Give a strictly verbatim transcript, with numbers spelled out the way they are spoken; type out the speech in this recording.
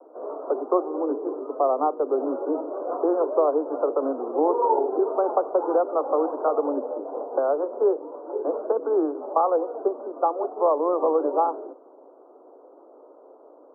para que todos os municípios do Paraná até dois mil e vinte tenham sua rede de tratamento de esgoto. Isso vai impactar direto na saúde de cada município. É, a, gente, a gente sempre fala, a gente tem que dar muito valor, valorizar